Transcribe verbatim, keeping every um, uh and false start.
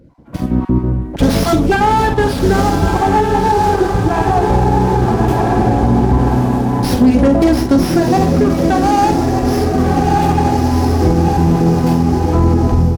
Sweeter is the sacrifice.